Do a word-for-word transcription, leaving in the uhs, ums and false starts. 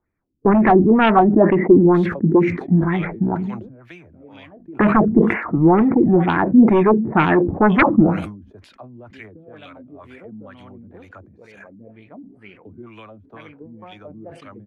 und dann immer weiter bis in Wunschgewicht erreichen wollen. Deshalb gibt es Wunsch, wir warten diese Zahl pro Woche.